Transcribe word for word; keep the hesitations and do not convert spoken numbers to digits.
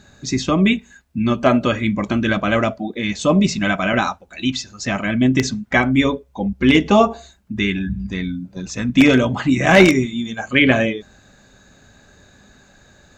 apocalipsis zombie, no tanto es importante la palabra eh, zombie, sino la palabra apocalipsis. O sea, realmente es un cambio completo del, del, del sentido de la humanidad y de, y de las reglas de...